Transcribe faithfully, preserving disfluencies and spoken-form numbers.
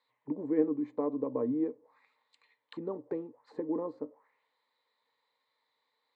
do governo do estado da Bahia, que não tem segurança.